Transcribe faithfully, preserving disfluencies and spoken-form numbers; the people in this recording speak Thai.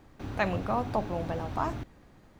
แต่มึงก็ตกลงไปแล้วปะ